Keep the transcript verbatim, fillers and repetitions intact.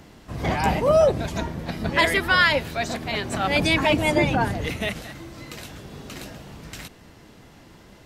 I survived. Wash your pants off. And I didn't break my leg.